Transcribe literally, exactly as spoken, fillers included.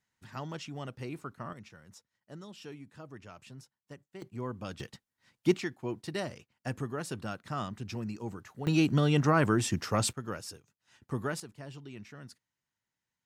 how much you want to pay for car insurance, and they'll show you coverage options that fit your budget. Get your quote today at Progressive dot com to join the over twenty-eight million drivers who trust Progressive. Progressive Casualty Insurance